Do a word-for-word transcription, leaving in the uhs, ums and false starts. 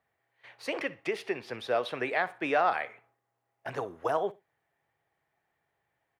seem to distance themselves from the F B I and the well